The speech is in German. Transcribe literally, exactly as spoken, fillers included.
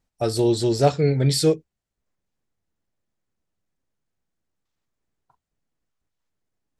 Also so Sachen, wenn ich so,